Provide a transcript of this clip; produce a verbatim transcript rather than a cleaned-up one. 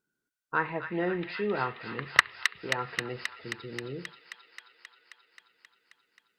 I have known true alchemists, the alchemist continued.